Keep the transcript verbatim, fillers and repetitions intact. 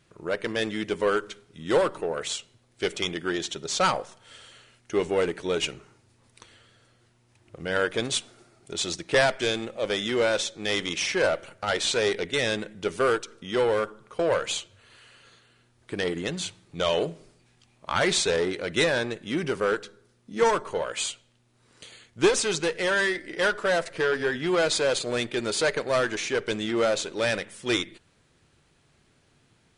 Recommend you divert your course fifteen degrees to the south to avoid a collision. Americans, this is the captain of a U S Navy ship. I say again, divert your course. Canadians, no. I say again, you divert your course. This is the air, aircraft carrier U S S Lincoln, the second largest ship in the U S Atlantic Fleet.